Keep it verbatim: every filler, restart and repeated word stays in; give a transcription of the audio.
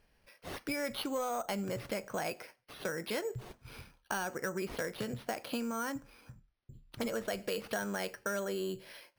spiritual and mystic like surgeons uh, or resurgence that came on. And it was like based on like early